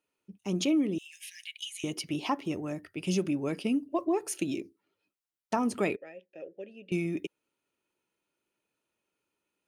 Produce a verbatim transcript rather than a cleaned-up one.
And generally, you'll find it easier to be happy at work because you'll be working what works for you. Sounds great, right? But what do you do